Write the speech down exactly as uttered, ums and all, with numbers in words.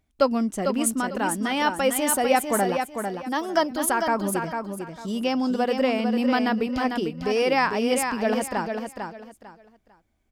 ತಗೊಂಡ್ ಸರ್ವಿಸ್ ಮಾತ್ರ ನಯಾ ಪೈಸೆ ಸರ್ಯಾಗ್ ಕೊಡಲ್ಲ. ನಂಗಂತೂ ಸಾಕಾಗೋಗಿದೆ. ಹೀಗೆ ಮುಂದುವರೆದ್ರೆ ನಿಮ್ಮನ್ನ ಬಿಟ್ಹಾಕಿ ಬೇರೆ ಐ ಎಸ್ ಪಿಗಳ ಹತ್ರ